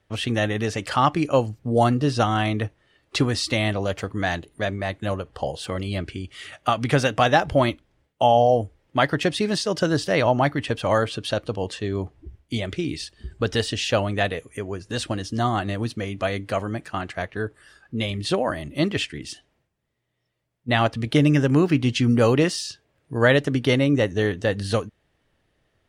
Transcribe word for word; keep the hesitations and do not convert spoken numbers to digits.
that it is a copy of one designed to withstand electric mag- magnetic pulse, or an E M P. Uh, because by that point, all microchips, even still to this day, all microchips are susceptible to E M Ps. But this is showing that it, it was, this one is not, and it was made by a government contractor named Zorin Industries. Now, at the beginning of the movie, did you notice right at the beginning that there, that Zo-